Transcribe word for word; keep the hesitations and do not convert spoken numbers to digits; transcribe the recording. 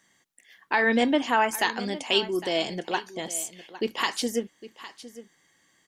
I remembered how I sat on the table there in the blackness, with patches of